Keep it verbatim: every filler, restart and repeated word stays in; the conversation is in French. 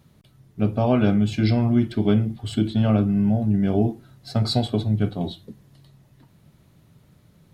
La parole est à Monsieur Jean-Louis Touraine, pour soutenir l'amendement numéro cinq cent soixante-quatorze.